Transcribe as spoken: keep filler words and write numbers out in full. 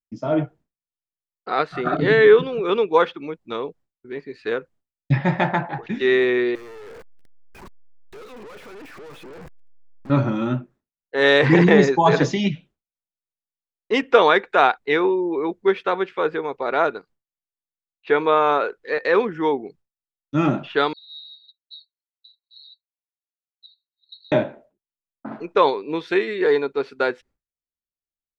sabe? Ah, sim. É, eu não, eu não gosto muito, não. Bem sincero. Porque eu não gosto de fazer esforço, né? Aham. É... Nenhum esporte assim? Então, é que tá. Eu, eu gostava de fazer uma parada. Chama. É, é um jogo. Ah. Chama. É. Então, não sei aí na tua cidade